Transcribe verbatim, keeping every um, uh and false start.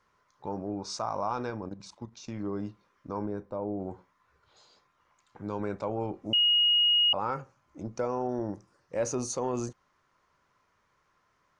como o Salah, né, mano, discutível aí, não aumentar o não aumentar o, o Salah. Então, essas são as